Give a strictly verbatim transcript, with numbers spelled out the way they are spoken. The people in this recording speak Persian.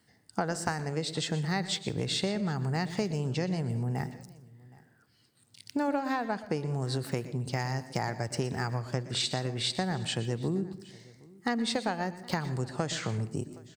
حالا سرنوشتشون هر چی که بشه معمولا خیلی اینجا نمیمونن. نورا هر وقت به این موضوع فکر میکرد که البته این اواخر بیشتر بیشتر هم شده بود، همیشه فقط کمبودهاش رو میدید.